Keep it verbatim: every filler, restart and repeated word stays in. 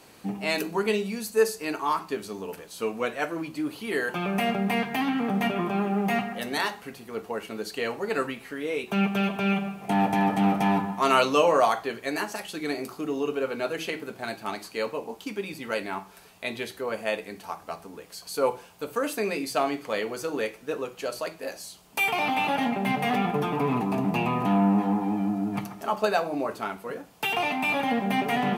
And we're going to use this in octaves a little bit. So whatever we do here, in that particular portion of the scale, we're going to recreate on our lower octave, and that's actually going to include a little bit of another shape of the pentatonic scale, but we'll keep it easy right now and just go ahead and talk about the licks. So the first thing that you saw me play was a lick that looked just like this. And I'll play that one more time for you.